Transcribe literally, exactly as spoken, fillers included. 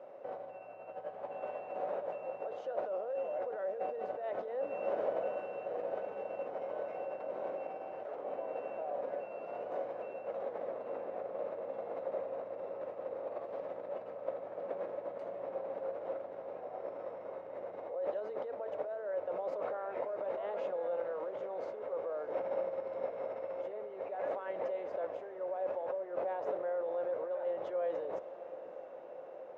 Let's shut the hood, put our hip pins back in. Well, it doesn't get much better at the Muscle Car and Corvette National than an original Superbird. Jim, you've got fine taste. I'm sure your wife, although you're past the marital limit, really enjoys it.